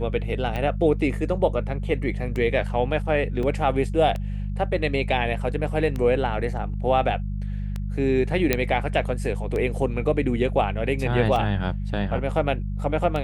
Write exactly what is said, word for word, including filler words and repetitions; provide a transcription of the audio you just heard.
มาเป็นเฮดไลน์นะปกติคือต้องบอกกันทั้งเคนดริกทั้งเดรกอ่ะเขาไม่ค่อยหรือว่าทราวิสด้วยถ้าเป็นในอเมริกาเนี่ยเขาจะไม่ค่อยเล่นโรยลาวด้วยซ้ำเพราะว่าแบบคือถ้าอยู่ในอเมริกาเขาจัดคอนเสิร์ตของตัวเองคนมันก็ไปดูเยอะกว่าเนาะได้เงินเยอะกว่าใช่ครับใช่ครับเขาไม่ค่อยมันเขาไม่ค่อยมา